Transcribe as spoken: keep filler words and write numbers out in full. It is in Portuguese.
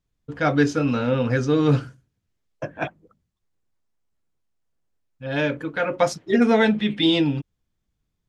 de cabeça não, resolve. É, porque o cara passa o dia resolvendo pepino.